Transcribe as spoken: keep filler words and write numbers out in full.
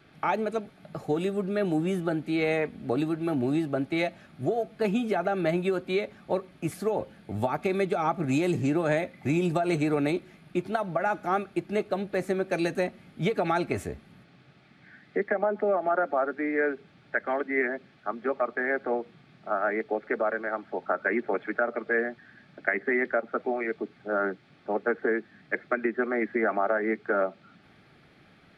आज मतलब हॉलीवुड में मूवीज़ बनती है, बॉलीवुड में मूवीज़ बनती है, वो कहीं ज़्यादा महंगी होती है। और इसरो वाकई में जो आप रियल हीरो है, रील वाले हीरो नहीं, इतना बड़ा काम इतने कम पैसे में कर लेते हैं, ये कमाल कैसे? ये कमाल तो हमारा भारतीय टेक्नोलॉजी है। हम जो करते हैं तो आ, ये कोर्स के बारे में हम कई सोच विचार करते हैं, कैसे ये कर सकूं, ये कुछ छोटे से एक्सपेंडिचर में इसी हमारा एक